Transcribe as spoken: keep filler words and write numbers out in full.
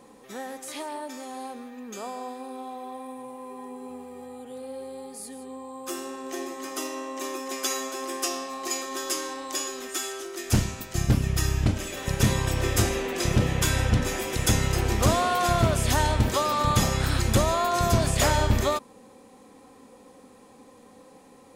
وطنم